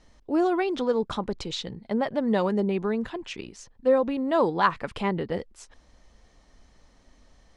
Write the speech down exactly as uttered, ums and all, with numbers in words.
We'll arrange a little competition and let them know in the neighboring countries. There'll be no lack of candidates.